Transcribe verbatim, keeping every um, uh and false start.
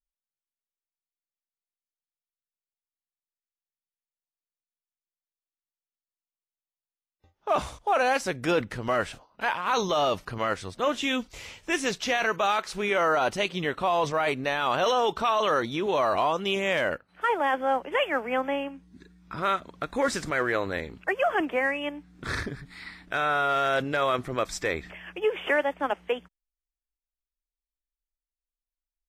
Oh, well, that's a good commercial. I, I love commercials, don't you? This is Chatterbox. We are uh, taking your calls right now. Hello, caller. You are on the air. Hi, Laszlo. Is that your real name? Huh? Of course it's my real name. Are you Hungarian? uh, no, I'm from upstate. Are you sure that's not a fake